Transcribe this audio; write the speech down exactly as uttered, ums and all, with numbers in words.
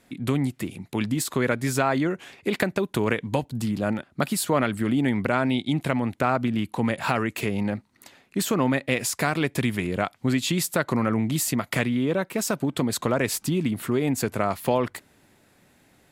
d'ogni tempo. Il disco era Desire e il cantautore Bob Dylan, ma chi suona il violino in brani intramontabili come Hurricane? Il suo nome è Scarlett Rivera, musicista con una lunghissima carriera che ha saputo mescolare stili, influenze tra folk